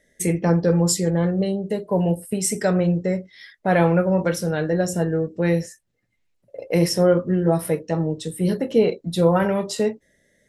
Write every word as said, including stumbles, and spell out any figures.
Sí, tanto emocionalmente como físicamente, para uno como personal de la salud, pues eso lo afecta mucho. Fíjate que yo anoche